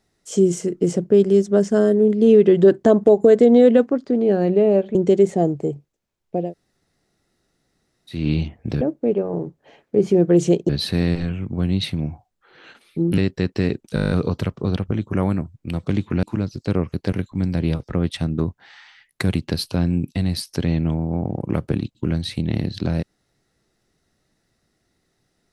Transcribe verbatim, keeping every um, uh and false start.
Sí, es- esa peli es basada en un libro. Yo tampoco he tenido la oportunidad de leer. Interesante para Sí, debe verlo, pero, pero sí me parece. ser buenísimo. Mm. Eh, te- te- eh, otra, otra película, bueno, una película, películas de terror que te recomendaría aprovechando que ahorita está en, en estreno la película en cine es la de